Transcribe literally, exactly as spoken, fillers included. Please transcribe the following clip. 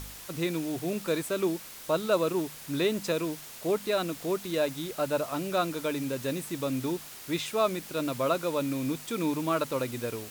ಕಾಮಧೇನುವು ಹೂಂಕರಿಸಲು ಪಲ್ಲವರು ಮ್ಲೇಚ್ಛರು ಕೋಟ್ಯಾನುಕೋಟಿಯಾಗಿ ಅದರ ಅಂಗಾಂಗಗಳಿಂದ ಜನಿಸಿ ಬಂದು ವಿಶ್ವಾಮಿತ್ರನ ಬಳಗವನ್ನು ನುಚ್ಚುನೂರು ಮಾಡತೊಡಗಿದರು.